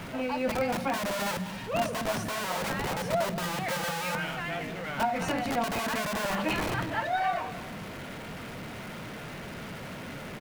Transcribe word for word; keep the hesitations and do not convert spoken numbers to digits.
You bring a friend around. Uh, except you don't get